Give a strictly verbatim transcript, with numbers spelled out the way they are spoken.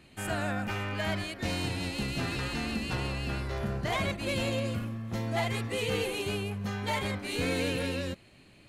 Sir, let it be, let it be, let it be, let it be.